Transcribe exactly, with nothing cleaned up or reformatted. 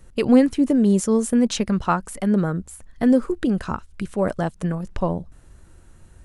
It went through the measles and the chickenpox and the mumps and the whooping cough before it left the North Pole.